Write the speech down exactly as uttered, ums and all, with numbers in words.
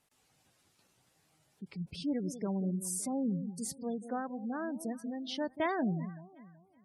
The computer was going insane, displayed garbled nonsense, and then shut down.